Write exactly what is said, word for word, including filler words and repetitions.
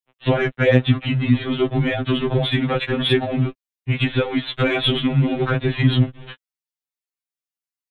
Repete que disse os documentos do Concílio Vaticano segundo, e que são expressos no Novo Catecismo.